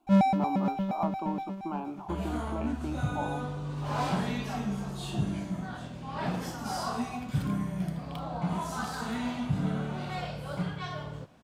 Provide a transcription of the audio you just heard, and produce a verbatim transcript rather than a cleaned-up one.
numbers are those of men who can play baseball.